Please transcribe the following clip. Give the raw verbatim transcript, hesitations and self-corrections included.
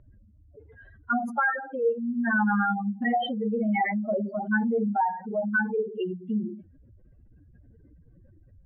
Ang starting ng presyo na binayaran ko is one hundred baht to one hundred eighty.